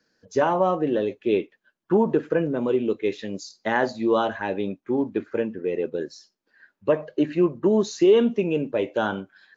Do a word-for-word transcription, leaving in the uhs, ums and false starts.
Java will allocate two different memory locations as you are having two different variables. But if you do same thing in Python,